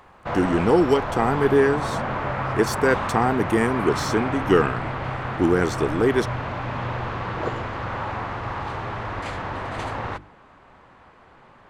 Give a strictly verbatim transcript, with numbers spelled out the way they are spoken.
Do you know what time it is? It's that time again with Cindy Gurn, who has the latest.